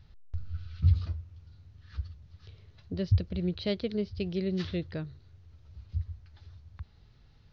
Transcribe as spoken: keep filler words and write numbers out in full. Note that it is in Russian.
достопримечательности геленджика